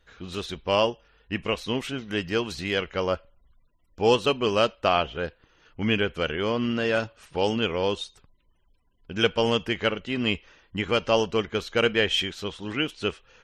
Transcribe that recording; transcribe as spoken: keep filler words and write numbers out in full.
засыпал и, проснувшись, глядел в зеркало. Поза была та же, умиротворенная, в полный рост. Для полноты картины не хватало только скорбящих сослуживцев